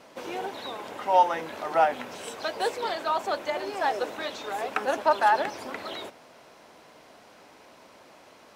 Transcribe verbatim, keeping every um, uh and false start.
Beautiful. Crawling around. But this one is also dead inside the fridge, right? Is that a pup adder?